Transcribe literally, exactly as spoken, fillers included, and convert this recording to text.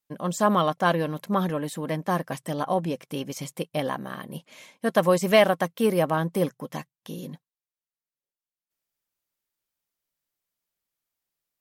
on samalla tarjonnut mahdollisuuden tarkastella objektiivisesti elämääni, jota voisi verrata kirjavaan tilkkutäkkiin.